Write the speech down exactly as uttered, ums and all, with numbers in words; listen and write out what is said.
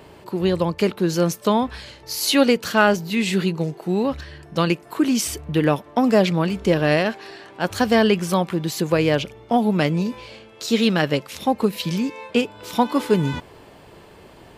Découvrir dans quelques instants sur les traces du jury Goncourt, dans les coulisses de leur engagement littéraire, à travers l'exemple de ce voyage en Roumanie qui rime avec francophilie et francophonie.